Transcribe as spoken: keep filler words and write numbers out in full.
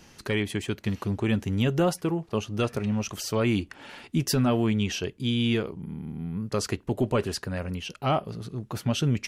скорее всего, все-таки конкуренты не Дастеру, потому что Дастер немножко в своей и ценовой нише, и, так сказать, покупательской, наверное, нише, а с машинами